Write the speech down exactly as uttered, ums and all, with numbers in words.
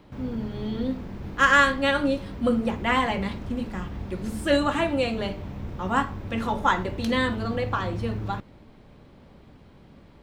อืมอ่ะอ่ะงั้นเอางี้มึงอยากได้อะไรไหมที่อเมริกาเดี๋ยวกูซื้อมาให้มึงเองเลยเอาปะเป็นของขวัญเดี๋ยวปีหน้ามึงก็ต้องได้ไปเชื่อกูปะ